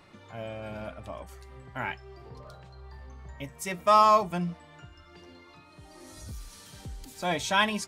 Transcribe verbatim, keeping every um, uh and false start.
Uh, evolve. Alright. It's evolving. So, shinies